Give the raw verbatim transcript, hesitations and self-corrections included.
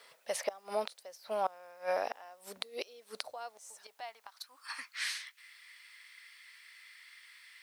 Parce qu'à un moment, de toute façon, euh, à vous deux et vous trois, vous ne pouviez pas aller partout.